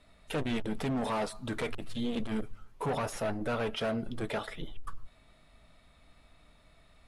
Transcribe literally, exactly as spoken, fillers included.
Cadet de Teimuraz de Kakheti et de Khorasan d'Aredjan de Kartli.